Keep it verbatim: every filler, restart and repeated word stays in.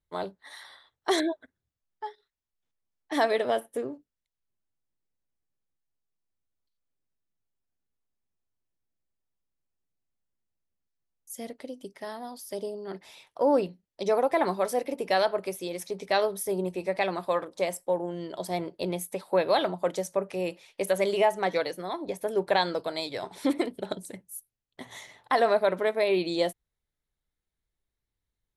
Mal. A ver, vas tú. Ser criticada o ser ignorada. Uy, yo creo que a lo mejor ser criticada, porque si eres criticado significa que a lo mejor ya es por un, o sea, en, en este juego, a lo mejor ya es porque estás en ligas mayores, ¿no? Ya estás lucrando con ello. Entonces, a lo mejor preferirías.